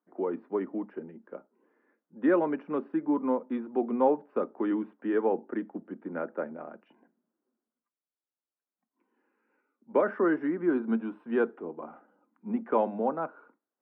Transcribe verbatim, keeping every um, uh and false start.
i svojih učenika. Djelomično sigurno i zbog novca koji je uspijevao prikupiti na taj način. Bašo je živio između svjetova, ni kao monah,